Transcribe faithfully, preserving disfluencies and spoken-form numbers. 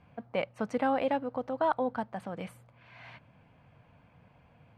ってそちらを選ぶことが多かったそうです。